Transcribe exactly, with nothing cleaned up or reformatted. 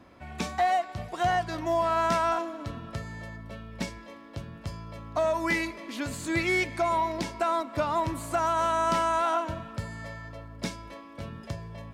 est près de moi. Oh oui, je suis content comme ça.